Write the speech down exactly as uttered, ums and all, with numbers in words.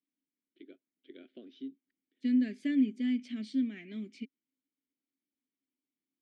这个这个放心。真的，像你在超市买那种切